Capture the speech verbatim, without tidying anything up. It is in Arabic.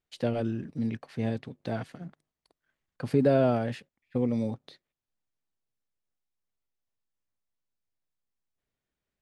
اشتغل من الكافيهات وبتاع، فالكافيه ده ش- شغل موت.